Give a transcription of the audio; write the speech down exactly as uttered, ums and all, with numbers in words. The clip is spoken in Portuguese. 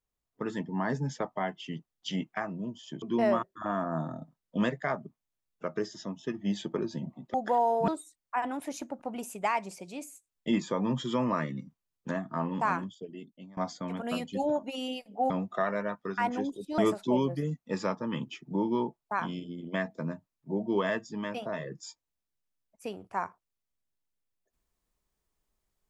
por exemplo, mais nessa parte de anúncios de uma, é. um mercado para prestação de serviço, por exemplo. Então, Google, anúncios tipo publicidade, você diz? Isso, anúncios online, né? Anú tá. Anúncio ali em relação tipo ao mercado no YouTube, digital. Google. Então, o cara era, por exemplo, anúncio, no YouTube, coisas. Exatamente, Google tá. e Meta, né? Google Ads e Meta Sim. Ads. Sim, tá.